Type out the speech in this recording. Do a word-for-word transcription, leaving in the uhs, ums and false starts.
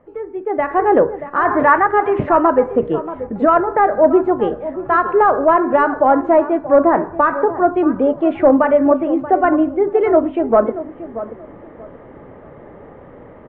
দিতে দেখা গেল আজ রানাঘাটের সমাবেশ থেকে জনতার অভিযোগে তাতলা ওয়ান গ্রাম পঞ্চায়েতের প্রধান পার্থপ্রতিম দেকে সোমবারের মধ্যে ইস্তফার নির্দেশ দিলেন অভিষেক বন্দ্যোপাধ্যায়।